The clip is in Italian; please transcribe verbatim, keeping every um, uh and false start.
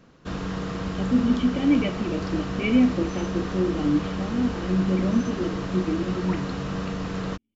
La pubblicità negativa sulla serie ha portato Paul Hanshaw a interrompere la distribuzione del romanzo.